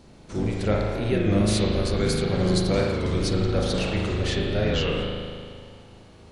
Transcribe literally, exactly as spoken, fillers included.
Pół litra i jedna osoba zarejestrowana została jako dawca szpiku. Mi się wydaje, że